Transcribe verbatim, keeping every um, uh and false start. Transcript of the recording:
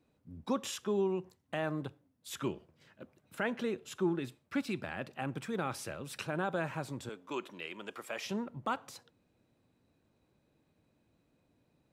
good school and school. Uh, frankly, school is pretty bad, and between ourselves, Clanabba hasn't a good name in the profession, but